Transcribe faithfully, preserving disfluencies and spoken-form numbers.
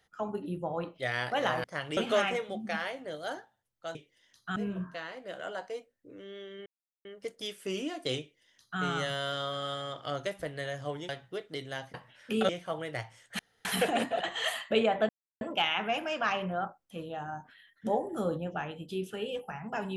không việc gì vội. Dạ, với lại thằng đi còn thêm một cái nữa, còn à. thêm một cái nữa đó là cái cái chi phí á chị. À. Thì uh, uh, cái phần này là hầu như là quyết định là đi hay không đây này. Bây giờ tính cả vé máy bay nữa thì uh, bốn người như vậy thì chi phí khoảng bao nhiêu